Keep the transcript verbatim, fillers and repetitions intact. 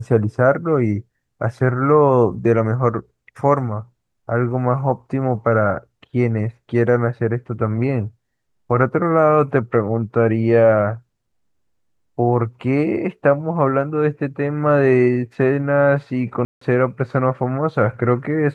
socializarlo y hacerlo de la mejor forma, algo más óptimo para quienes quieran hacer esto también. Por otro lado, te preguntaría, ¿por qué estamos hablando de este tema de cenas y conocer a personas famosas? Creo que